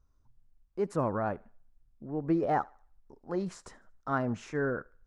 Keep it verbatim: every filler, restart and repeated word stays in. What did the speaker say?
It's all right. We'll be at least, I am sure,